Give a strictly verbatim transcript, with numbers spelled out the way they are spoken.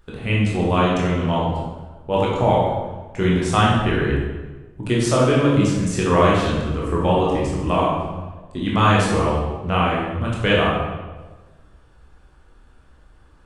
that hens will lay during the moult, while the cock, during the same period, will give so little of his consideration to the frivolities of love that you may as well, nay, much better,